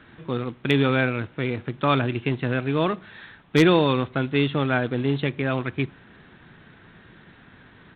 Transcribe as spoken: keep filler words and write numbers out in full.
previo a haber efectuado las diligencias de rigor, pero no obstante ello, en la dependencia queda un registro